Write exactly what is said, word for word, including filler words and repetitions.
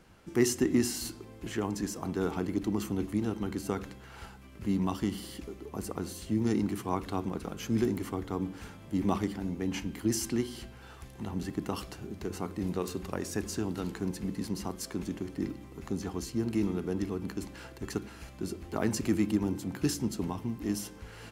Das Beste ist, schauen Sie es an, der heilige Thomas von Aquin hat mal gesagt, wie mache ich, als, als Jünger ihn gefragt haben, also als Schüler ihn gefragt haben, wie mache ich einen Menschen christlich? Und da haben sie gedacht, der sagt ihnen da so drei Sätze und dann können sie mit diesem Satz können sie durch die, können sie hausieren gehen und dann werden die Leute Christen. Der hat gesagt, das, der einzige Weg, jemanden zum Christen zu machen, ist,